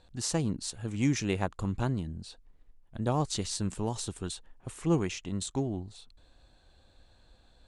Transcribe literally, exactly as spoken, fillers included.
The saints have usually had companions, and artists and philosophers have flourished in schools.